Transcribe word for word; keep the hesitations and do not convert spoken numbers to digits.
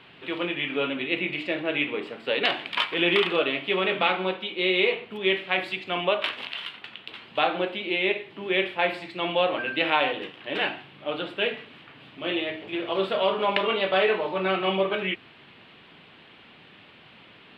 त्यो पनि रिड गर्ने फेरि यति डिस्टेन्समा रिड भइसक्छ हैन यसले रिड गरे के भने बागमती एए to eight five six number Bagmati AA to eight five six number भनेर देखायो यसले हैन अब जस्तै मैले यहाँ अब जस्तै अरु नम्बर पनि यहाँ बाहिर भएको नम्बर पनि रिड